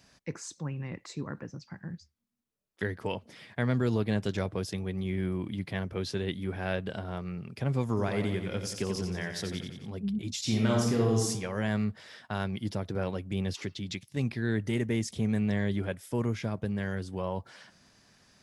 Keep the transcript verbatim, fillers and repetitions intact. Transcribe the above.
explain it to our business partners. Very cool. I remember looking at the job posting when you you kind of posted it, you had um, kind of a variety of, of skills in there. So you, like H T M L skills, C R M, um, you talked about like being a strategic thinker, database came in there, you had Photoshop in there as well.